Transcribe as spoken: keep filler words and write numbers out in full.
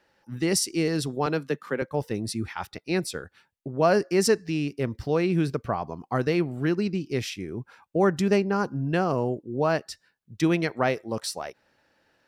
This is one of the critical things you have to answer. What is it the employee who's the problem? Are they really the issue, or do they not know what doing it right looks like?